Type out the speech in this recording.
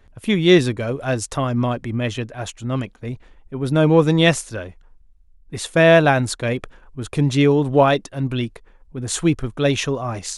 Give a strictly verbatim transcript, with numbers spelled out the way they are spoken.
A few years ago, as time might be measured astronomically, it was no more than yesterday. This fair landscape was congealed white and bleak with a sweep of glacial ice,